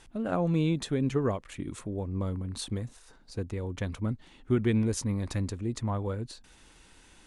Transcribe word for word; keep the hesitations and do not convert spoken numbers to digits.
"Allow me to interrupt you for one moment, Smith," said the old gentleman, who had been listening attentively to my words.